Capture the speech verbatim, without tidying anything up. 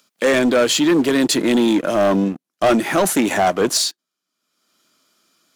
And uh, she didn't get into any um, unhealthy habits.